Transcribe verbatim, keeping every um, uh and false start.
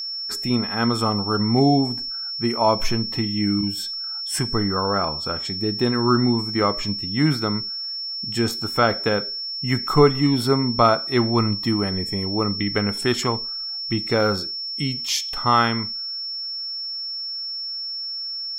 sixteen, Amazon removed the option to use super U R Ls. Actually, they didn't remove the option to use them, just the fact that you could use them, but it wouldn't do anything. It wouldn't be beneficial because each time